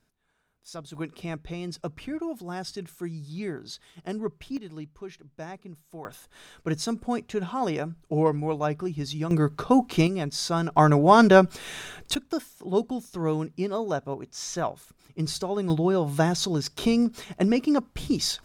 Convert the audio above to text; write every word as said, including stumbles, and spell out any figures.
Subsequent campaigns appear to have lasted for years and repeatedly pushed back and forth. But at some point, Tudhaliya, or more likely his younger co-king and son Arnawanda, took the th- local throne in Aleppo itself, installing a loyal vassal as king and making a peace